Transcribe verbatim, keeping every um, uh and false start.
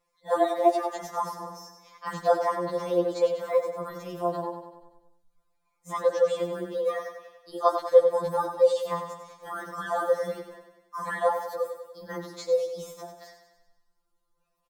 Lora leciał przez kosmos, aż dotarł do tajemniczej planety pokrytej wodą. Zanurzył się w głębinach i odkrył podwodny świat pełen kolorowych ryb, koralowców i magicznych istot.